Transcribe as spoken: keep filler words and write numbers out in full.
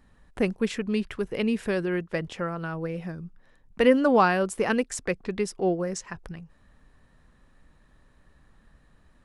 think we should meet with any further adventure on our way home, but in the wilds the unexpected is always happening.